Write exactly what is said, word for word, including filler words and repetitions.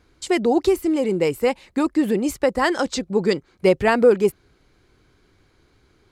ve doğu kesimlerinde ise gökyüzü nispeten açık bugün. Deprem bölgesi